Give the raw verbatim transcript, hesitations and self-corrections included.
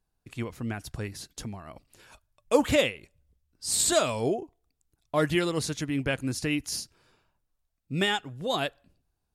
pick you up from Matt's place tomorrow. Okay, so our dear little sister being back in the States, Matt, what